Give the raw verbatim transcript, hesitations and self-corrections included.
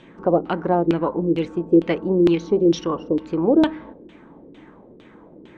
аграрного университета имени Ширин Шоа Шолтимура